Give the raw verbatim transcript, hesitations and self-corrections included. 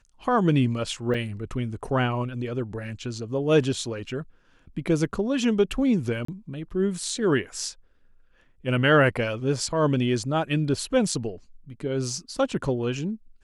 Harmony must reign between the Crown and the other branches of the legislature, because a collision between them may prove serious. In America, this harmony is not indispensable, because such a collision